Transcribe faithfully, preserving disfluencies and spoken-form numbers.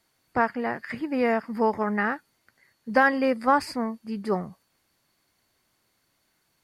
par la rivière Vorona dans le Wasson du Don.